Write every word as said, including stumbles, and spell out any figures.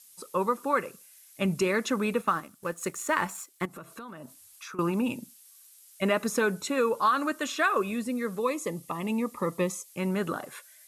over forty and dare to redefine what success and fulfillment truly mean. In episode two, on with the show, using your voice and finding your purpose in midlife.